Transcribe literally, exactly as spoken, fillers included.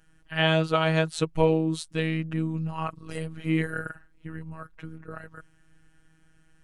As I had supposed, they do not live here, he remarked to the driver.